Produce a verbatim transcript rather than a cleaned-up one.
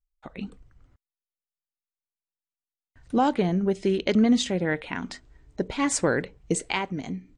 Sorry. Log in with the administrator account. The password is admin.